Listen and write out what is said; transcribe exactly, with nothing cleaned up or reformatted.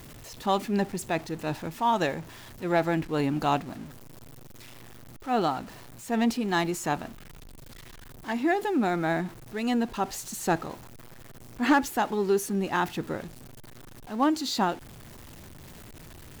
It's told from the perspective of her father, the Reverend William Godwin. Prologue, seventeen ninety-seven. I hear them murmur, "Bring in the pups to suckle." Perhaps that will loosen the afterbirth. I want to shout,